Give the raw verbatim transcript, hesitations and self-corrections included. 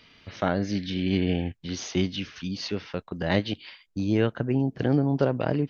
A fase de, de ser difícil a faculdade, e eu acabei entrando num trabalho